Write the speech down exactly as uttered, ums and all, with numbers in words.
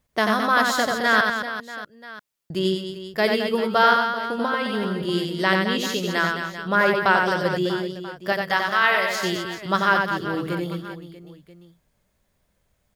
ꯇꯍꯃꯥꯁꯞꯅ ꯗꯤ ꯀꯔꯤꯒꯨꯝꯕ ꯍꯨꯃꯥꯌꯨꯟꯒꯤ ꯂꯥꯟꯃꯤꯁꯤꯡꯅ ꯃꯥꯏ ꯄꯥꯛꯂꯕꯗꯤ ꯀꯟꯗꯍꯥꯔ ꯑꯁꯤ ꯃꯍꯥꯛꯀꯤ ꯑꯣꯏꯒꯅꯤ꯫